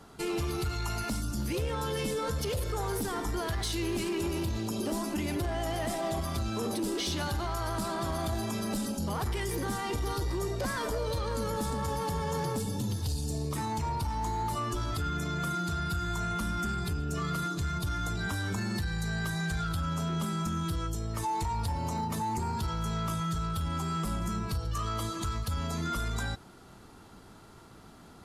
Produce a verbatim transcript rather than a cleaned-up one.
Violino ticho zaplači, dobri me podušava, pake znaj pokutagu.